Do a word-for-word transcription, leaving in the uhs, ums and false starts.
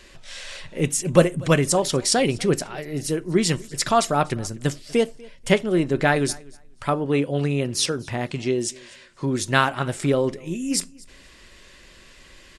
It's but it, but it's also exciting too. It's it's a reason. It's cause for optimism. The fifth, technically, the guy who's probably only in certain packages, who's not on the field, he's